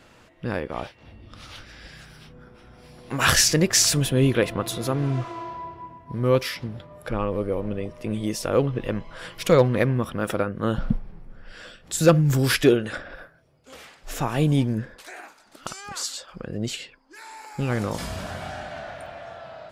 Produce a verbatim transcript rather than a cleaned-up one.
Ja, egal. Machst du nix, müssen wir hier gleich mal zusammen merchen. Keine Ahnung, wie auch immer das Ding hieß da. Irgendwas mit M. Steuerung M machen einfach dann, ne? Zusammenwursteln. Vereinigen. Ah, Mist, haben wir nicht. Ja, genau.